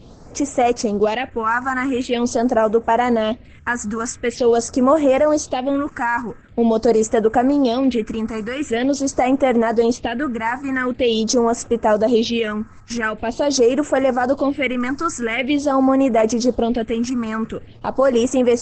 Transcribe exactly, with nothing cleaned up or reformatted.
vinte e sete, em Guarapuava, na região central do Paraná. As duas pessoas que morreram estavam no carro. O motorista do caminhão, de trinta e dois anos, está internado em estado grave na U T I de um hospital da região. Já o passageiro foi levado com ferimentos leves a uma unidade de pronto atendimento. A polícia investiga